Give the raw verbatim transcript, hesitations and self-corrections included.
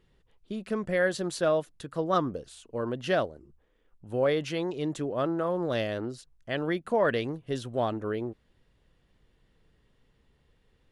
He compares himself to Columbus or Magellan, voyaging into unknown lands and recording his wandering.